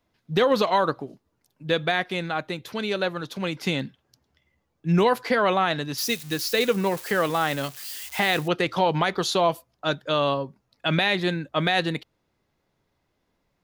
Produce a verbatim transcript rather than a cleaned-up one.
there was an article that back in, I think, twenty eleven or twenty ten, North Carolina, the city, the state of North Carolina had what they call Microsoft uh, uh, Imagine Imagine